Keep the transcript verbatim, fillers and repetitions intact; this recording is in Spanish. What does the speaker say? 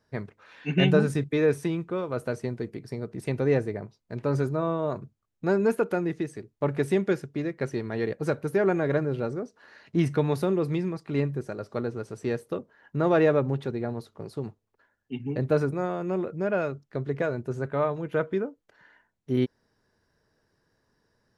ejemplo. Ujú, Entonces, ujú. si pides cinco, va a estar ciento y pico, cinco, ciento diez, digamos. Entonces, no, no, no está tan difícil, porque siempre se pide casi en mayoría. O sea, te estoy hablando a grandes rasgos, y como son los mismos clientes a los cuales les hacía esto, no variaba mucho, digamos, su consumo. Ujú. Entonces, no, no, lo- no era complicado, entonces acababa muy rápido.